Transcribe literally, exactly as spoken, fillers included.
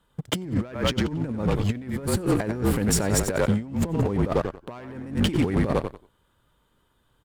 ꯀꯤ ꯔꯥꯖ꯭ꯌ ꯄꯨꯝꯅꯃꯛ ꯌꯨꯅꯤꯚꯔꯁꯦꯜ ꯑꯦꯗꯜꯠ ꯐ꯭ꯔꯦꯟꯆꯥꯏꯖꯇ ꯌꯨꯝꯐꯝ ꯑꯣꯏꯕ ꯄꯥꯔꯂꯤꯌꯥꯃꯦꯟꯠꯀꯤ ꯑꯣꯏꯕ